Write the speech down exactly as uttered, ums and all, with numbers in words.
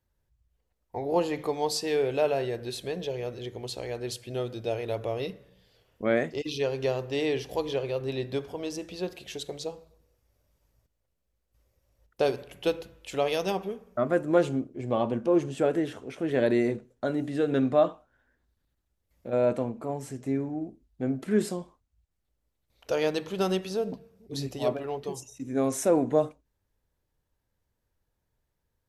En gros, j'ai commencé euh, là, là, il y a deux semaines, j'ai regardé, j'ai commencé à regarder le spin-off de Daryl à Paris. Ouais. Et j'ai regardé, je crois que j'ai regardé les deux premiers épisodes, quelque chose comme ça. T'as- toi, t- tu l'as regardé un peu? En fait, moi, je, m- je me rappelle pas où je me suis arrêté. Je, je crois que j'ai regardé un épisode, même pas. Euh, attends, quand c'était où? Même plus, hein. T'as regardé plus d'un épisode? Ou Je c'était me il y a plus rappelle plus longtemps? si c'était dans ça ou pas.